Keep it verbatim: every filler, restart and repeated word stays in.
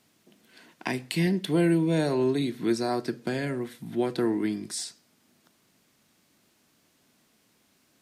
I can't very well live without a pair of water wings.